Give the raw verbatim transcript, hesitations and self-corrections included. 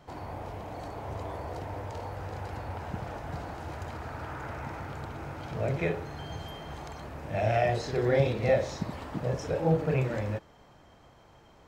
Like it? That's the rain, yes. That's the opening rain.